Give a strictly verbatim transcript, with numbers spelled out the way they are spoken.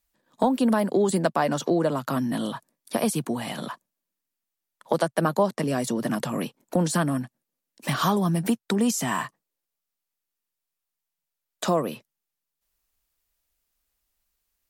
Onkin vain uusintapainos uudella kannella ja esipuheella. Ota tämä kohteliaisuutena, Tori, kun sanon, me haluamme vittu lisää. Tori.